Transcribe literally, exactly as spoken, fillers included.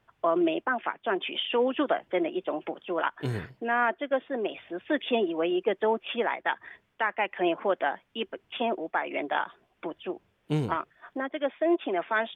而没办法赚取收入的这样的一种补助了。嗯，那这个是每十四天以为一个周期来的，大概可以获得一千五百元的补助。嗯啊，那这个申请的方式